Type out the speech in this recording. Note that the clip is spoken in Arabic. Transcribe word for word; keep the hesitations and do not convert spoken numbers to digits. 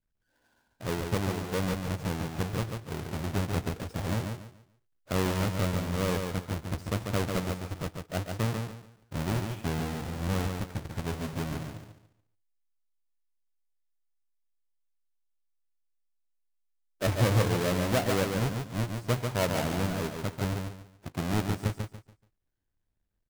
أو يظل قدامك مثلا الخبرة أو التلفزيون تبقى سعيد، أو مثلا رايح تفكر في الصحة وتبقى صحتك أحسن، ملوش إن هو يفكر في حاجات الدنيا. يعني لا هو مش صحة معينة أو يتحكم في كمية الصحة،